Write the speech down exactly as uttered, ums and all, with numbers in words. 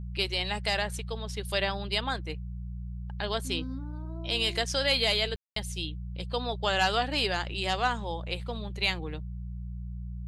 que tienen la cara así como si fuera un diamante, algo así. En el caso de ella, ella lo tiene así, es como cuadrado arriba y abajo es como un triángulo.